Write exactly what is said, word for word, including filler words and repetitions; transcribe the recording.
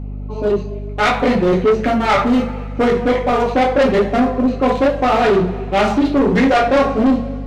vocês aprenderem, que esse canal aqui foi feito para você aprender. Então, por isso que eu sempre falo aí, assista o vídeo até o fim.